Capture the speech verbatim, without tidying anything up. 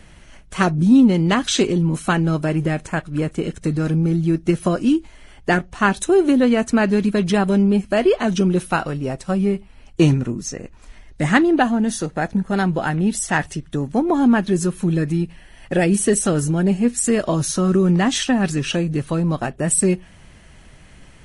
تبیین نقش علم و فناوری در تقویت اقتدار ملی و دفاعی در پرتو ولایت مداری و جوان محوری از جمله فعالیت‌های امروزه. به همین بهانه صحبت می‌کنم با امیر سرتیپ دوم محمد رضا فولادی، رئیس سازمان حفظ آثار و نشر ارزش‌های دفاع مقدس